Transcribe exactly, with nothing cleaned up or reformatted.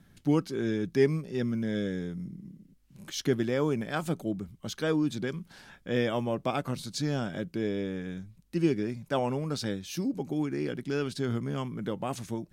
spurgte øh, dem, jamen, øh, skal vi lave en erfa-gruppe, og skrev ud til dem, øh, og måtte bare konstatere, at øh, det virkede ikke. Der var nogen, der sagde, super god idé, og det glæder vi os til at høre mere om, men det var bare for få.